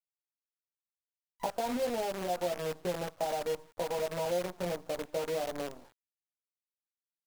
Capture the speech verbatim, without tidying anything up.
A cambio no había guarniciones árabes o gobernadores en el territorio armenio.